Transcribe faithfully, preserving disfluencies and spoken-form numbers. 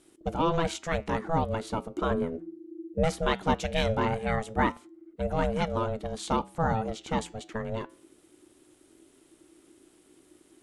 With all my strength I hurled myself upon him, missed my clutch again by a hair's breadth, and going headlong into the salt furrow his chest was turning up.